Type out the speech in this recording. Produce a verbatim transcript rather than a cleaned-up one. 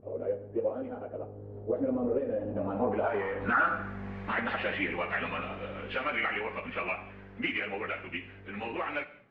أو لا يعبر عنها هكذا. وإحنا لما مرينا عندما نمر بالآية نعم عندنا حشاشية الواقع لما زمان اللي عليه وفق إن شاء الله ميديا الموضوع ده الموضوع أنك